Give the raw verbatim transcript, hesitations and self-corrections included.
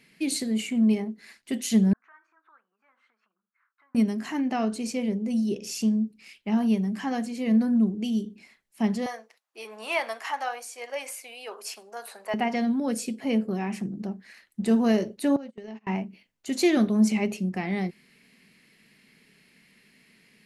意识的训练，就只能专心做一件事情，你能看到这些人的野心，然后也能看到这些人的努力，反正也你也能看到一些类似于友情的存在，大家的默契配合啊什么的，你就会就会觉得还就这种东西还挺感染。